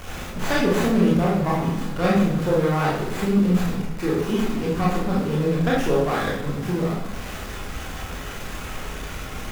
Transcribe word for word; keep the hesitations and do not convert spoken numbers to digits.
再有分为两种方面，短影或者啊有分影只有提起，consequently, the eventual fire from Tura.